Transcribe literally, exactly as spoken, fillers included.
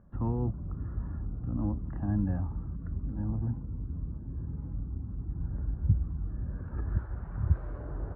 tall. Don't know what kind they are. They're lovely.